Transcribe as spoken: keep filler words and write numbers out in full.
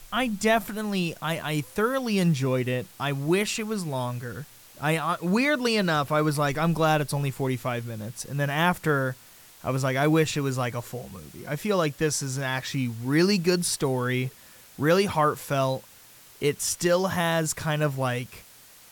I definitely, I, I thoroughly enjoyed it. I wish it was longer. I uh, weirdly enough, I was like, I'm glad it's only forty-five minutes. And then after, I was like, I wish it was like a full movie. I feel like this is an actually really good story, really heartfelt. It still has kind of like